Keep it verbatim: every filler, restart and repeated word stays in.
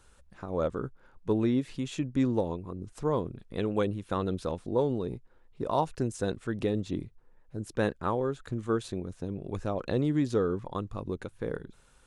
however, believed he should be long on the throne, and when he found himself lonely, he often sent for Genji, and spent hours conversing with him without any reserve on public affairs.